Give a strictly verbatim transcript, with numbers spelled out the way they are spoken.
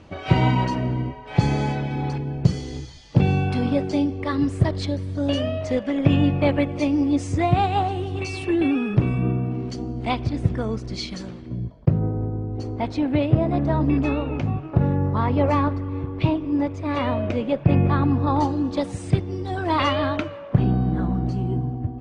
Do you think I'm such a fool to believe everything you say is true? That just goes to show that you really don't know. While you're out painting the town, do you think I'm home just sitting around?